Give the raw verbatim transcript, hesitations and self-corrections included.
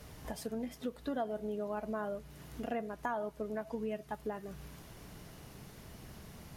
Está sobre una estructura de hormigón armado, rematado por una cubierta plana.